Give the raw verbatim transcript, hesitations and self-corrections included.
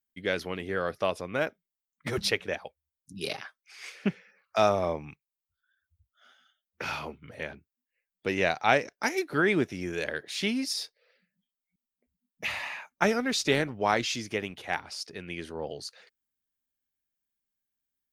you guys want to hear our thoughts on that, go check it out. Yeah. um. Oh man, but yeah, I I agree with you there. She's. I understand why she's getting cast in these roles.